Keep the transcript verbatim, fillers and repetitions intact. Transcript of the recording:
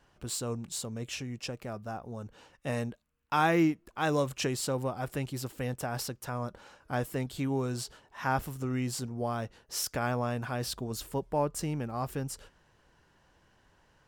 episode, so make sure you check out that one. And I I love Chase Silva. I think he's a fantastic talent. I think he was half of the reason why Skyline High School's football team and offense